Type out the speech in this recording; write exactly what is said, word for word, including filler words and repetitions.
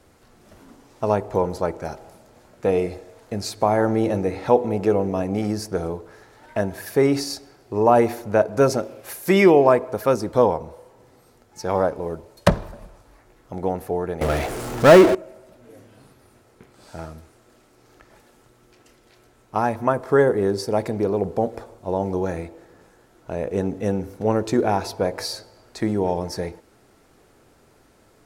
I like poems like that. They inspire me and they help me get on my knees, though, and face life that doesn't feel like the fuzzy poem. Say, all right, Lord, I'm going forward anyway, right? Um, I my prayer is that I can be a little bump along the way uh, in, in one or two aspects to you all and say,